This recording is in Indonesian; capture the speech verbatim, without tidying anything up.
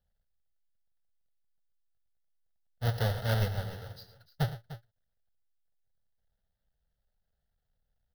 Betul, amin amin, Mas.